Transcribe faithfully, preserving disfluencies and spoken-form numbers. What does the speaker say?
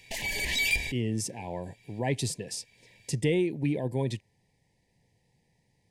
is our righteousness. Today we are going to